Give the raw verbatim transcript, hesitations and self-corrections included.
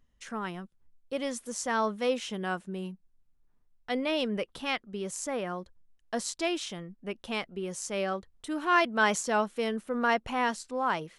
triumph. It is the salvation of me. A name that can't be assailed, a station that can't be assailed, to hide myself in from my past life.